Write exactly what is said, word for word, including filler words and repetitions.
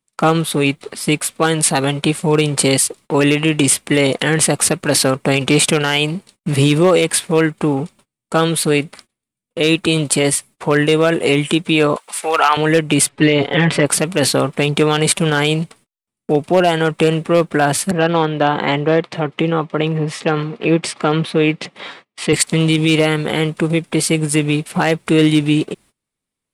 Comes with six point seven four inches O L E D display and success ratio twenty to nine. Vivo X Fold two comes with eight inches foldable L T P O four AMOLED display and success ratio twenty-one to nine. Oppo Reno ten Pro Plus run on the Android thirteen operating system. It comes with sixteen G B RAM and two fifty-six G B five twelve G B